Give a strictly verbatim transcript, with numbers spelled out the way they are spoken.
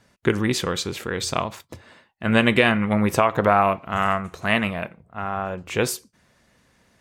good resources for yourself. And then again, when we talk about um, planning it, uh, just